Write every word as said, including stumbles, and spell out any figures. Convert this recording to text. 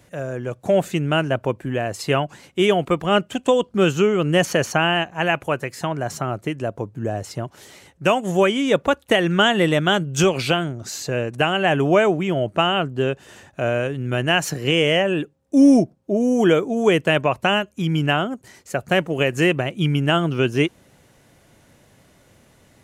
euh, le confinement de la population et on peut prendre toute autre mesure nécessaire à la protection de la santé de la population. Donc, vous voyez, il n'y a pas tellement l'élément d'urgence. Dans la loi, oui, on parle d'une euh, menace réelle ou, ou le ou est importante, imminente. Certains pourraient dire, bien, imminente veut dire